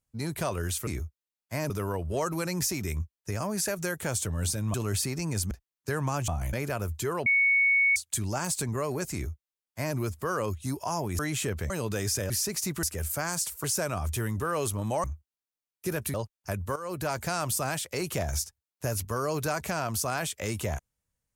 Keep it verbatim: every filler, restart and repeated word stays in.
New colors for you. And with their award-winning seating, they always have their customers in modular seating is their modular made out of durable to last and grow with you. And with Burrow, you always free shipping. Memorial Day sale, sixty percent get fast percent off during Burrow's Memorial. Get up to at burrow.com slash ACAST. That's burrow.com slash ACAST.